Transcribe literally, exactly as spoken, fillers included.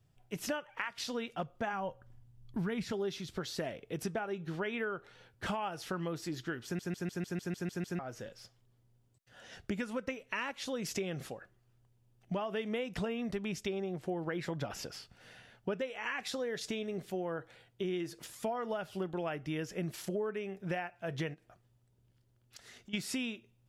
it's not actually about racial issues per se. It's about a greater cause for most of these groups. And cause is. Because what they actually stand for, while they may claim to be standing for racial justice, what they actually are standing for is far left liberal ideas and forwarding that agenda. You see,